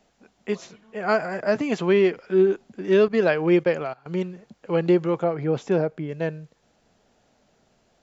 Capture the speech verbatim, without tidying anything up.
it's I I think it's way a little bit like way back lah. I mean when they broke up he was still happy and then